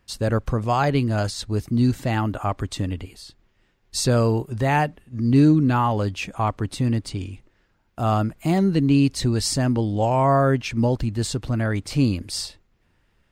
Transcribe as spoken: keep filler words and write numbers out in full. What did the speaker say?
that are providing us with newfound opportunities. So that new knowledge opportunity um, and the need to assemble large multidisciplinary teams